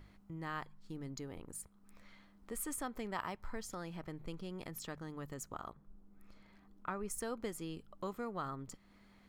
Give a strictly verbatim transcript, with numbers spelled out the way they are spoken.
not human doings. This is something that I personally have been thinking and struggling with as well. Are we so busy, overwhelmed,